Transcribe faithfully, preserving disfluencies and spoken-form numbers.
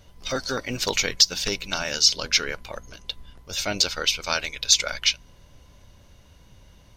Parker infiltrates the fake Naya's luxury apartment, with friends of hers providing a distraction.